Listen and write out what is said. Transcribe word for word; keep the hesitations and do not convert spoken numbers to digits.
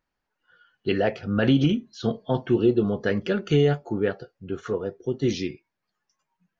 Les lacs Malili sont entourés de montagnes calcaires couvertes de forêts protégées.